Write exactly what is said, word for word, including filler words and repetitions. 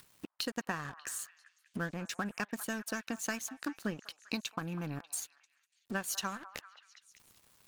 To the facts. Murder in twenty episodes are concise and complete in twenty minutes. Let's talk